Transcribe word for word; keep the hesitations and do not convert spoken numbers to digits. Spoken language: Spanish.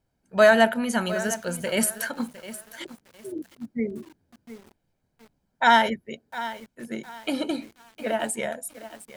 Voy a hablar con mis amigos después de esto. Sí. Ay, sí, ay, sí. Gracias.